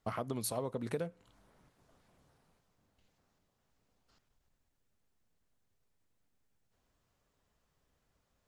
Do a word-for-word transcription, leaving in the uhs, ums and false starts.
مع حد من صحابك قبل كده؟